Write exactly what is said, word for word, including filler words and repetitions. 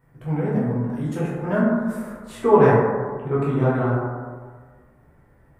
대통령이 된 겁니다. 이천십구 년 칠월에 이렇게 이야기를